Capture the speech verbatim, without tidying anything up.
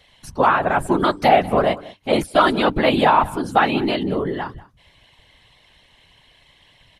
Squadra fu notevole e il sogno playoff svanì nel nulla.